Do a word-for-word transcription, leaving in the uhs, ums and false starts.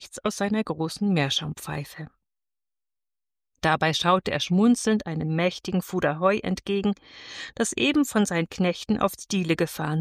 nichts aus seiner großen Meerschaumpfeife. Dabei schaute er schmunzelnd einem mächtigen Fuder Heu entgegen, das eben von seinen Knechten auf die Diele gefahren